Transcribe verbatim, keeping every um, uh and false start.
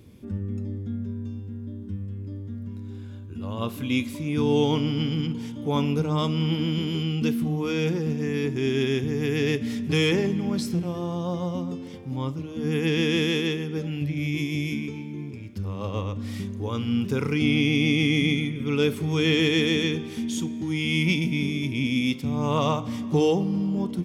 La aflicción cuán grande fue de nuestra Madre bendita, cuán terrible fue su cuita, como